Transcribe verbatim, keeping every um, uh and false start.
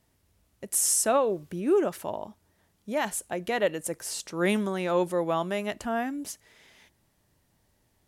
It's so beautiful. Yes, I get it. It's extremely overwhelming at times.